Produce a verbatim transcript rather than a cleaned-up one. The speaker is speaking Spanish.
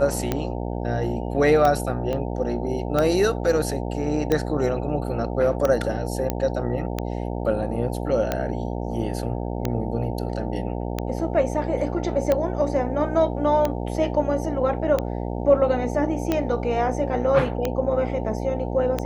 así. Hay cuevas también, por ahí vi- no he ido, pero sé que descubrieron como que una cueva por allá cerca también, para han ido a explorar y, y eso, muy bonito también. Esos paisajes, escúchame, según, o sea, no, no, no sé cómo es el lugar, pero por lo que me estás diciendo, que hace calor y que hay como vegetación y cuevas